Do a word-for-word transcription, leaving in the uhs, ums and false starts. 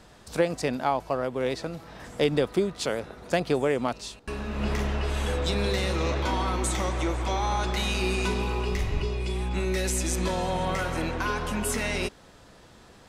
strengthen our collaboration in the future. Thank you very much. Your little arms hug your body. This is more than I can take.